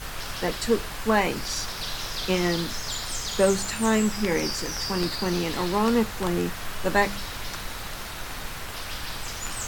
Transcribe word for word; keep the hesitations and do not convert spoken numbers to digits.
that took place in those time periods of twenty twenty. And ironically, the back